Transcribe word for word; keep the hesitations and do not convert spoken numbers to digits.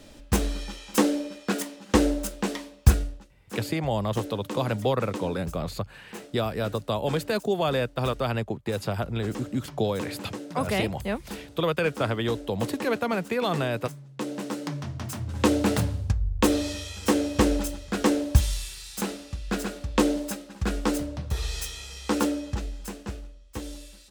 Ja Simo on asustellut kahden border collien kanssa. Ja, ja tota, omistaja kuvaili, että hän on vähän niin kuin, tiedätkö, y- yksi koirista. Okei, okay, joo. Tulivat erittäin hyvin juttuun. Mutta sitten kävi tämmöinen tilanne, että